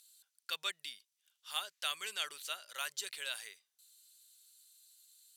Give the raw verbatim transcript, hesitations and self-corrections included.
कबड्डी हा तामिळनाडूचा राज्य खेळ आहे.